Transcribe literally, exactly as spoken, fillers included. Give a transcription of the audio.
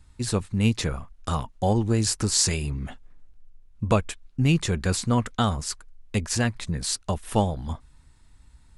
laws of nature are always the same. But nature does not ask exactness of form.